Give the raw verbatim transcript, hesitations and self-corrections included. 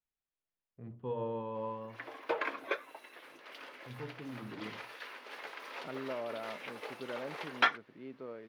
un po'... un po' penibili. Allora, sicuramente il mio preferito è il